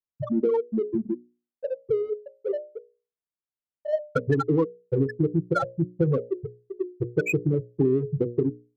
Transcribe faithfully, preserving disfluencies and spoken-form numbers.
Takže na úvod ještě tu krátkou přehled. To všechno ty, do kterých